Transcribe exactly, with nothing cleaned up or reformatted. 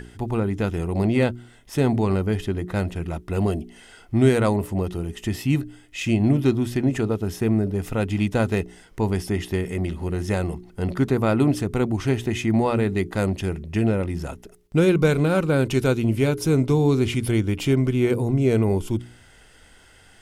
popularitate în România, se îmbolnăvește de cancer la plămâni. Nu era un fumător excesiv și nu dăduse niciodată semne de fragilitate, povestește Emil Hurăzeanu. În câteva luni se prăbușește și moare de cancer generalizat. Noel Bernard a încetat din viață în douăzeci și trei decembrie o mie nouă sute.